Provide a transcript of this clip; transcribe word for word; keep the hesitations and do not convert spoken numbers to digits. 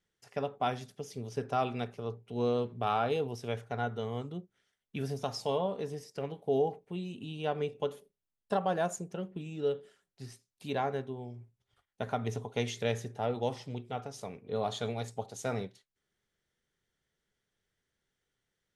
aquela parte, tipo assim, você tá ali naquela tua baia, você vai ficar nadando e você está só exercitando o corpo e, e a mente pode trabalhar assim tranquila, de tirar, né, do, da cabeça qualquer estresse e tal. Eu gosto muito de natação. Eu acho um esporte excelente.